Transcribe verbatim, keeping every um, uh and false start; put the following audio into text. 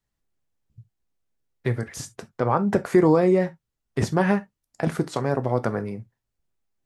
ايفرست. طب عندك في رواية اسمها ألف وتسعمية وأربعة وثمانين.